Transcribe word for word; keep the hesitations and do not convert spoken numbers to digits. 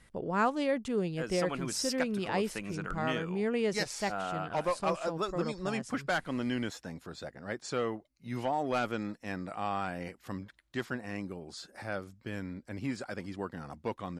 But while they are doing it, as they are considering the ice cream parlor merely as yes. a section uh, of although, social uh, let, let, me, let me push back on the newness thing for a second, right? So Yuval Levin and I, from different angles, have been, and he's, I think he's working on a book on